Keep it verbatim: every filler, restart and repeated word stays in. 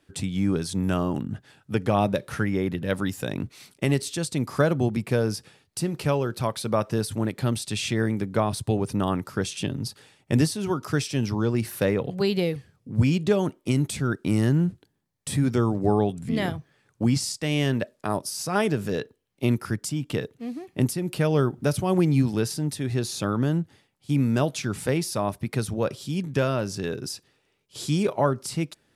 to you as known, the God that created everything. And it's just incredible because Tim Keller talks about this when it comes to sharing the gospel with non-Christians. And this is where Christians really fail. We do. We don't enter in to their worldview. No. We stand outside of it and critique it. Mm-hmm. And Tim Keller, that's why when you listen to his sermon, he melts your face off, because what he does is he articulates